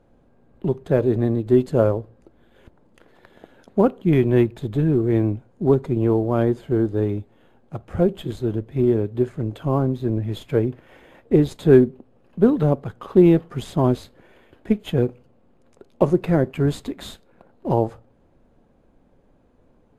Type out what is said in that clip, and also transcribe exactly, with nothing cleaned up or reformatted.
looked at in any detail. What you need to do in working your way through the approaches that appear at different times in the history is to build up a clear, precise picture of the characteristics of